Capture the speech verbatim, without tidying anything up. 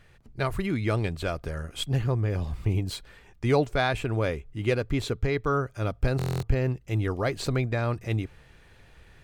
Now, for you youngins out there, snail mail means the old-fashioned way. You get a piece of paper and a pencil pen, and you write something down, and you